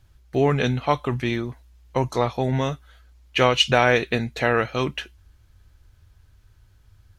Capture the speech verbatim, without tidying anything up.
Born in Hockerville, Oklahoma, George died in Terre Haute.